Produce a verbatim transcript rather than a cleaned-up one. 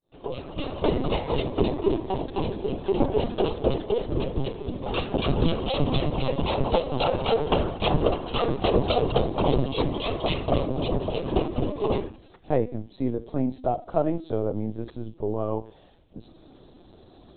Okay, you can see the plane stopped cutting, so that means this is below. This